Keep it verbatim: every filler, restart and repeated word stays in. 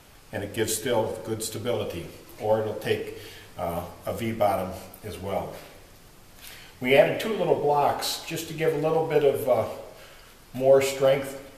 and it gives still good stability, or it'll take uh, a V-bottom as well. We added two little blocks just to give a little bit of uh, more strength